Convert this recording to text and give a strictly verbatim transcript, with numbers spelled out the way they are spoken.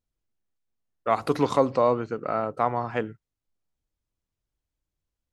لو حطيت له خلطة اه بتبقى طعمها حلو.